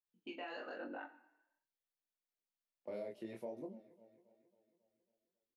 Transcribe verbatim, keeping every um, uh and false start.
İkili aralarında. Bayağı keyif aldım.